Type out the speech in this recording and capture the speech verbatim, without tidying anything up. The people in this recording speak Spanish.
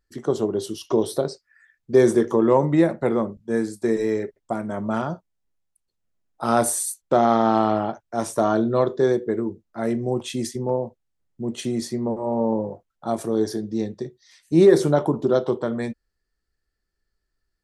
sobre sus costas, desde Colombia, perdón, desde Panamá hasta, hasta al norte de Perú. Hay muchísimo, muchísimo afrodescendiente y es una cultura totalmente